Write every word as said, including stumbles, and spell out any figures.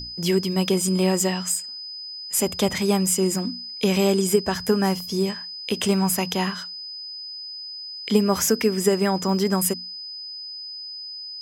duo du magazine Les Others. Cette quatrième saison est réalisée par Thomas Fir et Clément Saccard. Les morceaux que vous avez entendus dans cette